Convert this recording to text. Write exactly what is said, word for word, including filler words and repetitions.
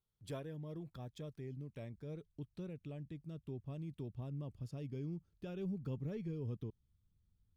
જ્યારે અમારું કાચા તેલનું ટેન્કર ઉત્તર એટલાન્ટિકના તોફાની તોફાનમાં ફસાઈ ગયું ત્યારે હું ગભરાઈ ગયો હતો.